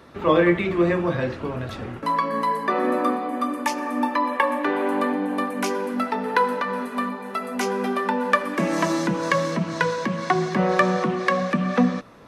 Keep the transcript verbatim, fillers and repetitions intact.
Priority जो है वो हेल्थ को होना चाहिए।